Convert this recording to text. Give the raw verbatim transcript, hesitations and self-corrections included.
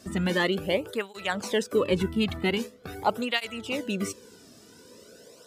जिम्मेदारी है कि वो यंगस्टर्स को एजुकेट करें। अपनी राय दीजिए। बीबीसी